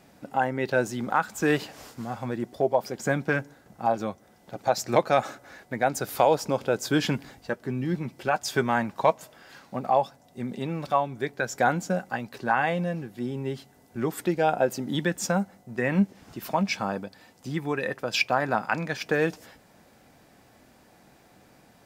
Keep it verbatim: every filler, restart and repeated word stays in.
ein Meter siebenundachtzig, machen wir die Probe aufs Exempel. Also da passt locker eine ganze Faust noch dazwischen. Ich habe genügend Platz für meinen Kopf und auch im Innenraum wirkt das Ganze ein klein wenig luftiger als im Ibiza, denn die Frontscheibe, die wurde etwas steiler angestellt.